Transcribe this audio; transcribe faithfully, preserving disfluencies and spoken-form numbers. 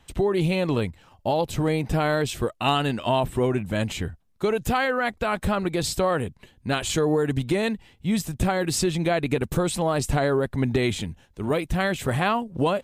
Sporty handling, all-terrain tires for on- and off-road adventure. Go to Tire Rack dot com to get started. Not sure where to begin? Use the Tire Decision Guide to get a personalized tire recommendation. The right tires for how, what,